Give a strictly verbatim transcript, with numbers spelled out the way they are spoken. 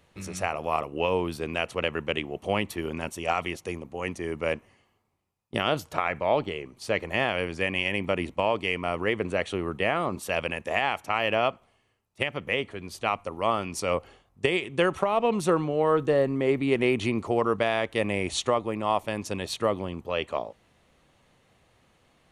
mm-hmm. has had a lot of woes, and that's what everybody will point to, and that's the obvious thing to point to. But, you know, it was a tie ball game. Second half, it was any anybody's ball game. Uh, Ravens actually were down seven at the half, tie it up. Tampa Bay couldn't stop the run. So they their problems are more than maybe an aging quarterback and a struggling offense and a struggling play call.